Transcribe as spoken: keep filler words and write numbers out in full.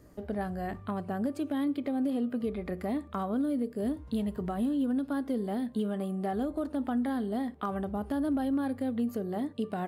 பயப்படுறாங்க. அவன் தங்கச்சி பேன் கிட்ட வந்து ஹெல்ப் கேட்டுட்டு இருக்க. அவளும் இதுக்கு எனக்கு பயம் இவனை பார்த்து இல்ல, இவனை இந்த அளவுக்கு ஒருத்தன் பண்றான்ல அவனை பார்த்தாதான் பயமா இருக்கு அப்படின்னு சொல்ல, இப்ப